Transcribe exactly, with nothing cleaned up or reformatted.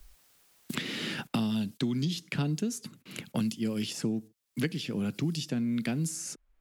äh, du nicht kanntest und ihr euch so wirklich oder du dich dann ganz